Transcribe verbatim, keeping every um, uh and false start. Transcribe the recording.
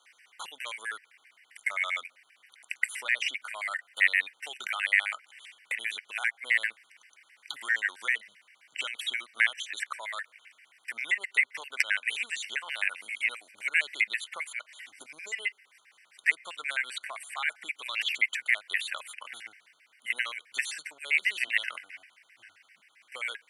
pulled over, um, flashy car, and pulled the guy out. And he was a black man wearing a red jumpsuit, matched his car. The minute they pulled him out, he was yelling at him, you know, what did I do? This truck. The minute they pulled him out of his car, five people on the street took out their cell phones. You know, this is the way it is now. But